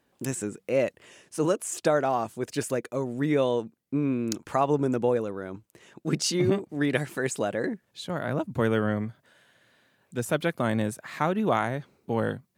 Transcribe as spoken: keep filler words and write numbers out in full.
This is it. So let's start off with just like a real mm, problem in the boiler room. Would you mm-hmm. read our first letter? Sure. I love boiler room. The subject line is, how do I, or